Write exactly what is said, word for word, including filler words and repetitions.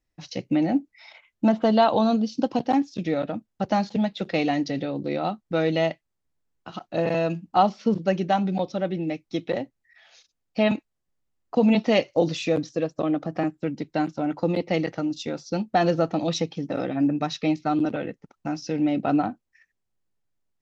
çekmenin. Mesela onun dışında paten sürüyorum. Paten sürmek çok eğlenceli oluyor. Böyle e, az hızda giden bir motora binmek gibi. Hem komünite oluşuyor bir süre sonra paten sürdükten sonra. Komüniteyle tanışıyorsun. Ben de zaten o şekilde öğrendim. Başka insanlar öğretti paten sürmeyi bana.